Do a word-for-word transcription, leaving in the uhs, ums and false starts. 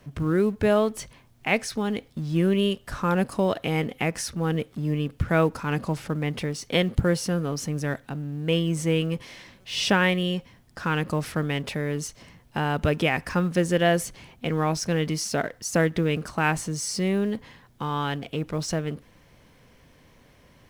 Brewbilt X one Uni Conical and X one Uni Pro conical fermenters in person. Those things are amazing, shiny conical fermenters. Uh, but yeah, come visit us, and we're also going to do start start doing classes soon on April seventh.